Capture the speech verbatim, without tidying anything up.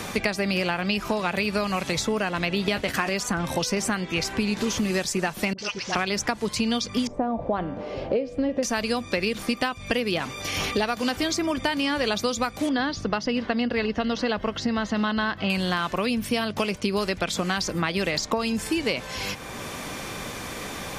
Becas de Miguel Armijo, Garrido, Norte y Sur, Alamedilla, Tejares, San José, Santi Espíritus, Universidad Centro, Parrales Capuchinos y San Juan. Es necesario pedir cita previa. La vacunación simultánea de las dos vacunas va a seguir también realizándose la próxima semana en la provincia al colectivo de personas mayores. Coincide